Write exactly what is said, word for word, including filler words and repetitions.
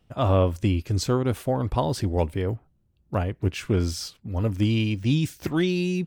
of the conservative foreign policy worldview, right, which was one of the the three